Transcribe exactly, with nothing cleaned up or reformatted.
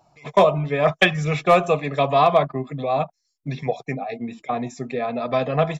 worden wäre, weil die so stolz auf ihren Rhabarberkuchen war. Und ich mochte den eigentlich gar nicht so gerne. Aber dann habe ich